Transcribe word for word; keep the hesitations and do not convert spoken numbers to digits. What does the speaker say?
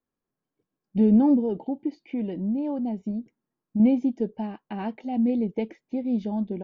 De nombreux groupuscules néo-nazis n'hésitent pas à acclamer les ex-dirigeants de